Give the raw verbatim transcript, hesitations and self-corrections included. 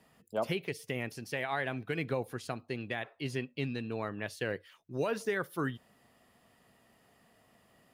yep. take a stance and say, all right, I'm going to go for something that isn't in the norm necessarily. Was there for you